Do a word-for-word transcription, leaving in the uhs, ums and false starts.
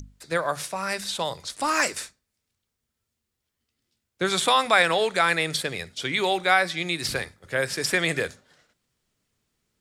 there are five songs. Five! There's a song by an old guy named Simeon. So you old guys, you need to sing, okay? Simeon did.